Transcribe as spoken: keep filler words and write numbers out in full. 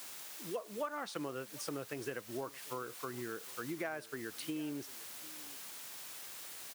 What what are some of the some of the things that have worked for, for your for you guys, for your teams?